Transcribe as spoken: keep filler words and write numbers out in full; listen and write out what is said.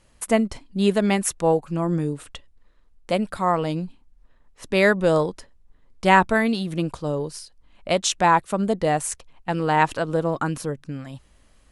Instant, neither man spoke nor moved. Then Carling, spare-built, dapper in evening clothes, edged back from the desk and laughed a little uncertainly.